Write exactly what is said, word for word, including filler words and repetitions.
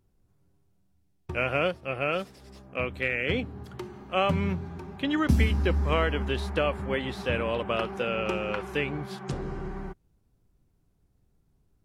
Uh-huh, uh-huh. Okay. Um, can you repeat the part of the stuff where you said all about the things?